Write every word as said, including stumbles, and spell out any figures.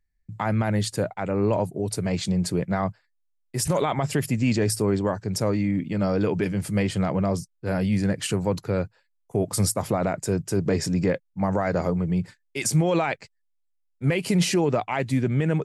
I managed to add a lot of automation into it. Now, it's not like my Thrifty D J stories where I can tell you, you know, a little bit of information, like when I was uh, using extra vodka corks and stuff like that to, to basically get my rider home with me. It's more like making sure that I do the minimum,